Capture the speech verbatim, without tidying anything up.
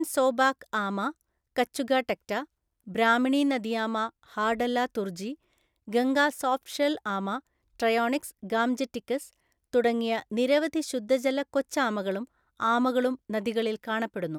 Sawback ആമ, കച്ചുഗ ടെക്റ്റ, Brahmani നദിയാമ ഹാർഡെല്ല തുർജി, Ganga soft shell ആമ ട്രയോണിക്സ് ഗാംജെറ്റിക്കസ് തുടങ്ങിയ നിരവധി ശുദ്ധജല കൊച്ചാമകളും ആമകളും നദികളിൽ കാണപ്പെടുന്നു.